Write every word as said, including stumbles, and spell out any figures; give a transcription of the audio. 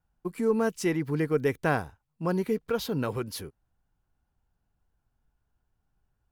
टोकियोमा cherry फुलेको देख्ता म निकै प्रसन्न हुन्छु।